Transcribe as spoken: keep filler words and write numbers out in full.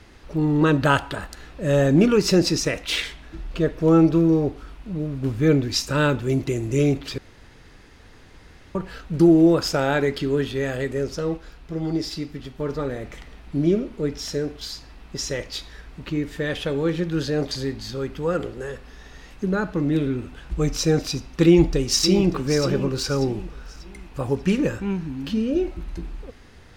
com uma data, é, mil oitocentos e sete, que é quando o governo do estado, o intendente, doou essa área que hoje é a Redenção para o município de Porto Alegre, mil oitocentos e sete, o que fecha hoje duzentos e dezoito anos, né? E lá por mil oitocentos e trinta e cinco veio a Revolução Farroupilha, uhum. que